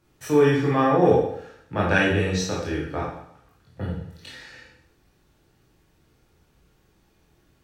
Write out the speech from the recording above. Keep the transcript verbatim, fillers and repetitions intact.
そういう不満を、まあ、代弁したというか、うん、